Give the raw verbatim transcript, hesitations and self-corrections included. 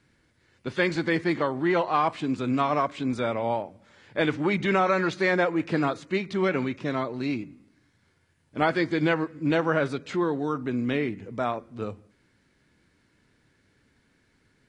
The things that they think are real options and not options at all. And if we do not understand that, we cannot speak to it and we cannot lead. And I think that never, never has a truer word been made about the